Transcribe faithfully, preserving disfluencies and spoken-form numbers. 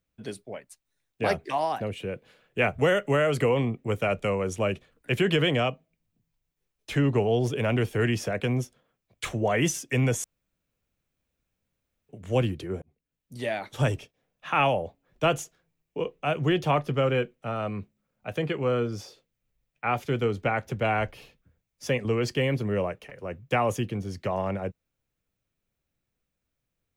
at this point. Yeah. My God. No shit. Yeah. Where where I was going with that though is like if you're giving up two goals in under thirty seconds twice in the what are you doing? Yeah. Like how? That's we had talked about it. Um, I think it was after those back-to-back Saint Louis games, and we were like, okay, like Dallas Eakins is gone. I